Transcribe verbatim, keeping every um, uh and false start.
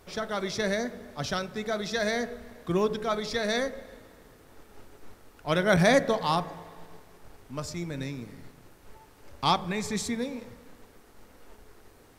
शिक्षा का विषय है, अशांति का विषय है, क्रोध का विषय है, और अगर है तो आप मसीह में नहीं है, आप नई सृष्टि नहीं है।